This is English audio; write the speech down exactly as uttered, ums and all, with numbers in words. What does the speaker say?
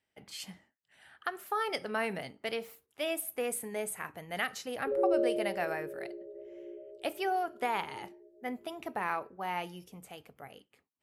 I'm fine at the moment, but if this, this, and this happen, then actually I'm probably going to go over it. If you're there, then think about where you can take a break.